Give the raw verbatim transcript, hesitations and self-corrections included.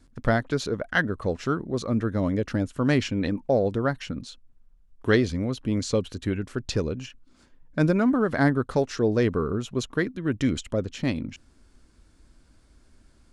the practice of agriculture was undergoing a transformation in all directions. Grazing was being substituted for tillage, and the number of agricultural laborers was greatly reduced by the change.